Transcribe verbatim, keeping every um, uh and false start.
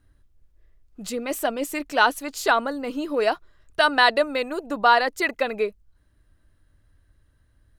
ਜੇ ਮੈਂ ਸਮੇਂ ਸਿਰ ਕਲਾਸ ਵਿੱਚ ਸ਼ਾਮਲ ਨਹੀਂ ਹੋਇਆ, ਤਾਂ ਮੈਡਮ ਮੈਨੂੰ ਦੁਬਾਰਾ ਝਿੜਕਣਗੇ।